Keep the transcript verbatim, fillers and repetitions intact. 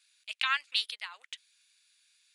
I can't make it out.